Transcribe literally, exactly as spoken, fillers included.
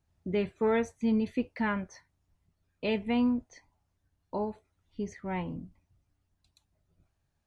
the first significant event of his reign.